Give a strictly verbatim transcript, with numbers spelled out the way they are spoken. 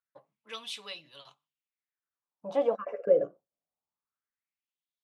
扔去喂鱼了。你这句话是对的。